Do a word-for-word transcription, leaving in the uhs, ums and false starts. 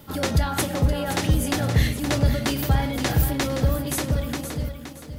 Your job take away your peace, you know. You will never be fine enough, and you'll only see what it is.